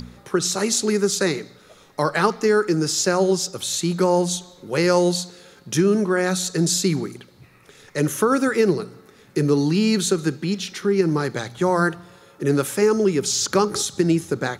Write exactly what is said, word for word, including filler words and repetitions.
precisely the same, are out there in the cells of seagulls, whales, dune grass, and seaweed. And further inland, in the leaves of the beech tree in my backyard, and in the family of skunks beneath the back